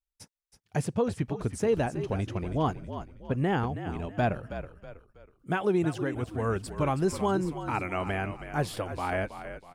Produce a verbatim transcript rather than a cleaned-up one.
I suppose people could say that in twenty twenty-one, but now we know better. Matt Levine is great with words, but on this one, I don't know, man. I just don't buy it.